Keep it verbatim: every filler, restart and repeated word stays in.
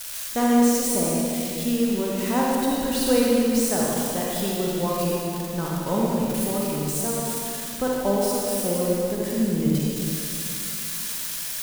That is to say, he would have to persuade himself that he was walking not only for himself, but also for the community.